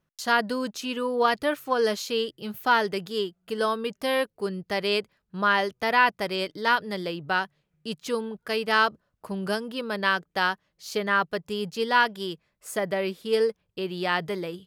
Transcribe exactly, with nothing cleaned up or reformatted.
ꯁꯥꯗꯨ ꯆꯤꯔꯨ waterfall ꯑꯁꯤ ꯏꯝꯐꯥꯜꯗꯒꯤ kilometre ꯀꯨꯟ ꯇꯔꯦꯠ, ꯃꯥꯏꯜ ꯇꯔꯥꯇꯔꯦꯠ ꯂꯥꯞꯅ ꯂꯩꯕ ꯏꯆꯨꯝ ꯀꯩꯔꯥꯞ ꯈꯨꯡꯒꯪꯒꯤ ꯃꯅꯥꯛꯇ ꯁꯦꯅꯥꯄꯇꯤ ꯖꯤꯂꯥꯒꯤ ꯁꯗꯔ ꯍꯤꯜ ꯑꯦꯔꯤꯌꯥꯗ ꯂꯩ꯫